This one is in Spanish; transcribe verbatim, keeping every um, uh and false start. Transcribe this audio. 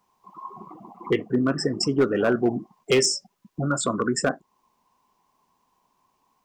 El primer sencillo del álbum es "Una sonrisa".